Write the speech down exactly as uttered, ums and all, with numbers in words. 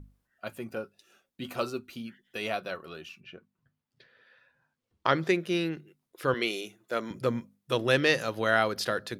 I think that because of Pete, they had that relationship. I'm thinking for me, the the the limit of where I would start to